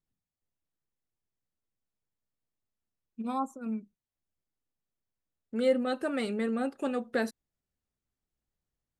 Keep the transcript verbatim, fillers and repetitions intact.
Nossa, minha irmã também. Minha irmã, quando eu peço